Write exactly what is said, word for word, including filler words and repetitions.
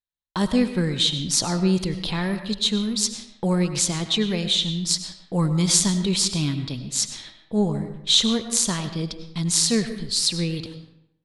Other versions are either caricatures, or exaggerations, or misunderstandings, or short-sighted and surface reading.